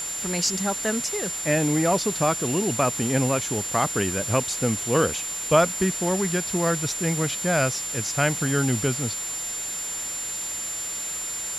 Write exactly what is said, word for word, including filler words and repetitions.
information to help them too. And we also talk a little about the intellectual property that helps them flourish. But before we get to our distinguished guests, it's time for your new business.